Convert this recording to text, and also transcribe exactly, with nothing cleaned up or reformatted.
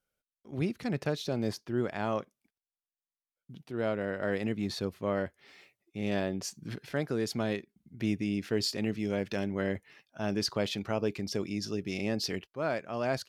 we've kind of touched on this throughout throughout our, our interview so far. And frankly, this might be the first interview I've done where uh, this question probably can so easily be answered. But I'll ask